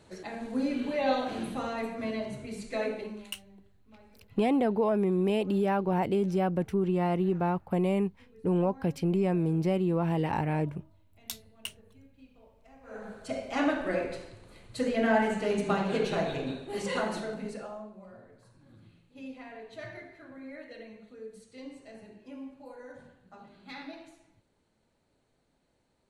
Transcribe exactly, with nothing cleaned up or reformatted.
Nyanda go'o min meeɗi yaago haɗeji Baturiya riba konen ɗum wakkati ndiyam min jari wahala aradu. To emigrate to the United States by hitchhiking. This comes from his own words. He had a checkered career that includes stints as an importer of hammocks